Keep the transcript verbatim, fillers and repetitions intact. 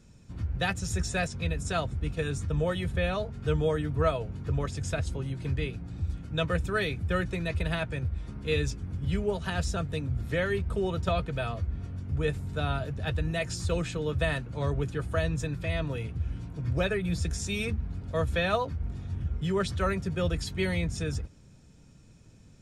That's a success in itself, because the more you fail, the more you grow, the more successful you can be. Number three, third thing that can happen is you will have something very cool to talk about with uh, at the next social event or with your friends and family. Whether you succeed or fail, you are starting to build experiences